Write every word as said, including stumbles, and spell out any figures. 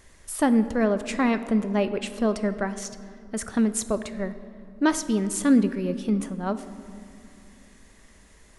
Sudden thrill of triumph and delight which filled her breast, as Clement spoke to her, must be in some degree akin to love.